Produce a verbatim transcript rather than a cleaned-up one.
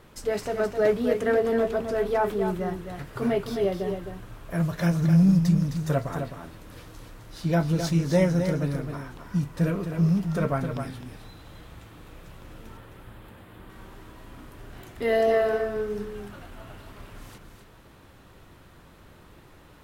Desta papelaria trabalhei na papelaria à vida. Como é que era? Era uma casa de muito e muito trabalho. Chegámos assim a dez a trabalhar lá. E tra com muito trabalho mesmo. Uh...